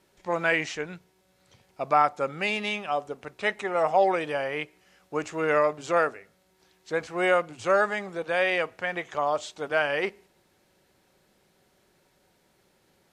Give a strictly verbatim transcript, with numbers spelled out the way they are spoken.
explanation about the meaning of the particular holy day which we are observing. Since we are observing the day of Pentecost today,